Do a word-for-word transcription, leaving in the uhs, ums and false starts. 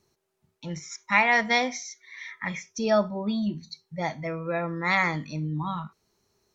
In spite of this, I still believed that there were men in Mars.